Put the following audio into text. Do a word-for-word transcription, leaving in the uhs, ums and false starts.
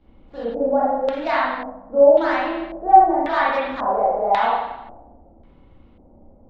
กี่ปีวันนี้ยังรู้ไหมเรื่องนั้นกลายเป็นข่าวใหญ่แล้ว